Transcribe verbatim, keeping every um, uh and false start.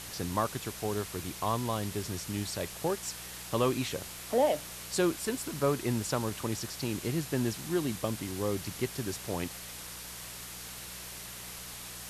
and markets reporter for the online business news site Quartz. Hello, Isha. Hello. So since the vote in the summer of twenty sixteen, it has been this really bumpy road to get to this point.